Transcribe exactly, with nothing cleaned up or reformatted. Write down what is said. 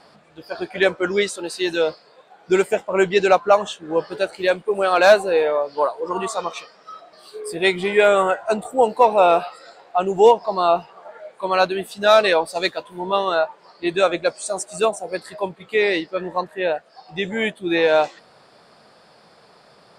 de faire reculer un peu Louis. On essayait de, de le faire par le biais de la planche, où peut-être il est un peu moins à l'aise. Et euh, voilà, aujourd'hui ça a marché. C'est vrai que j'ai eu un, un trou encore euh, à nouveau, comme à, comme à la demi-finale. Et on savait qu'à tout moment, euh, les deux, avec la puissance qu'ils ont, ça peut être très compliqué. Ils peuvent nous rentrer euh, des buts ou des... Euh,